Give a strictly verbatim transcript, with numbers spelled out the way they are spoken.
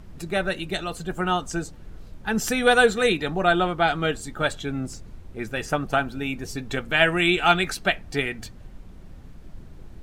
together, you get lots of different answers, and see where those lead. And what I love about emergency questions is they sometimes lead us into very unexpected